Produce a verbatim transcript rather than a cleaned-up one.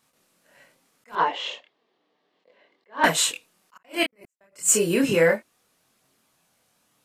Gosh. Gosh, I didn't expect to see you here.